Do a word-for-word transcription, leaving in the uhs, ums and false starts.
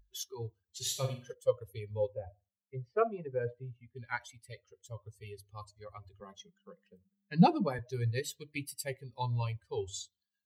school to study cryptography in more depth. In some universities, you can actually take cryptography as part of your undergraduate curriculum. Another way of doing this would be to take an online course.